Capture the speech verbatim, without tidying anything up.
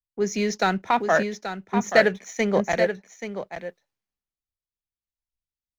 was used on pop was art used on pop instead art of the single instead edit. of the single edit.